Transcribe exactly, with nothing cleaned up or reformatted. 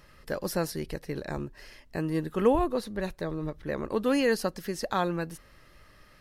Och sen så gick jag till en, en gynekolog och så berättade jag om de här problemen. Och då är det så att det finns ju all medicin